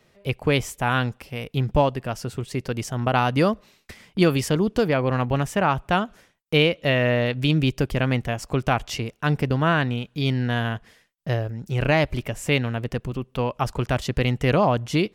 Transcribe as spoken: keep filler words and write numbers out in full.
e questa anche in podcast sul sito di Samba Radio. Io vi saluto, vi auguro una buona serata e eh, vi invito chiaramente ad ascoltarci anche domani in, eh, in replica se non avete potuto ascoltarci per intero oggi,